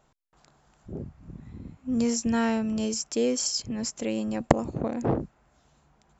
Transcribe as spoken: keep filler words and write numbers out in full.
не знаю мне здесь настроение плохое